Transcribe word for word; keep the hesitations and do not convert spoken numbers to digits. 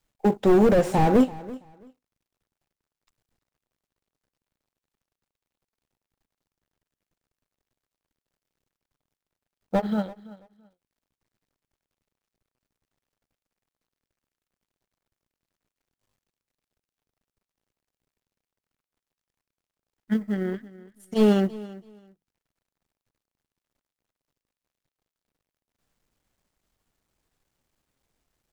cultura, sabe? Aham. Uhum. Sim.